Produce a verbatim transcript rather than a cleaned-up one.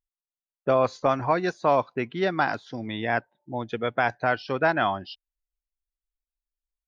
داستان‌های ساختگی معصومیت موجب بدتر شدن آن شد.